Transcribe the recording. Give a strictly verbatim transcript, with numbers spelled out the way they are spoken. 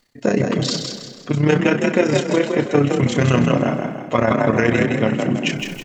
Y pues, pues me platicas después que todo funciona para, para correr y cartucho.